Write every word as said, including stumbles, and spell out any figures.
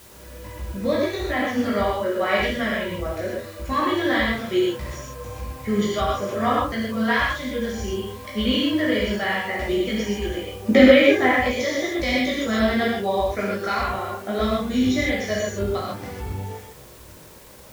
Vertical cracks in the rock will widen by rainwater, forming a line of waves. Huge blocks of rock then collapsed into the sea, leaving the Razorback that we can see today. The Razorback is just a ten to twelve minute walk from the car park along wheelchair accessible path.